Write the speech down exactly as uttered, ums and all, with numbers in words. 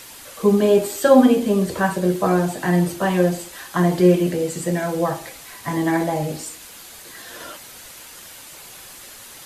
who made so many things possible for us and inspire us on a daily basis in our work and in our lives.